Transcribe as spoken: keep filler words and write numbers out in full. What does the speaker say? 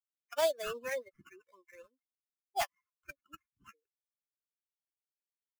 Have I lain here in the street and dreamed? Yes, it is true.